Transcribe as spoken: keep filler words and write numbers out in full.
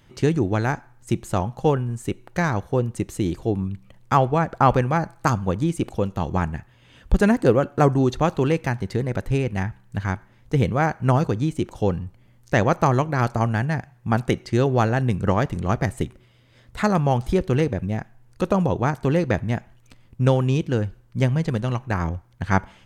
เชื้ออยู่วันละสิบสองคนสิบเก้าคนสิบสี่คนเอาว่าเอาเป็นว่าต่ำกว่ายี่สิบคนต่อวันอ่ะเพราะฉะนั้นถ้าเกิดว่าเราดูเฉพาะตัวเลขการติดเชื้อในประเทศนะนะครับจะเห็นว่าน้อยกว่ายี่สิบคนแต่ว่าตอนล็อกดาวน์ตอนนั้นน่ะมันติดเชื้อวันละหนึ่งร้อยถึงหนึ่งร้อยแปดสิบถ้าเรามองเทียบตัวเลขแบบเนี้ยก็ต้องบอกว่าตัวเลขแบบเนี้ย no need เลยยังไม่จำเป็นต้องล็อกดาวน์นะครับ